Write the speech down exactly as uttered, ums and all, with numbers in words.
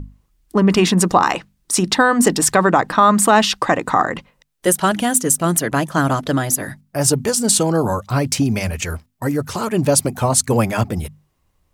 Limitations apply. See terms at discover.com slash credit card. This podcast is sponsored by Cloud Optimizer. As a business owner or I T manager, are your cloud investment costs going up and you